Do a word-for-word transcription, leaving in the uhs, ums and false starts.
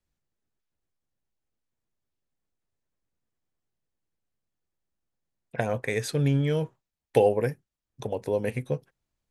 Ah, ok, es un niño pobre, como todo México,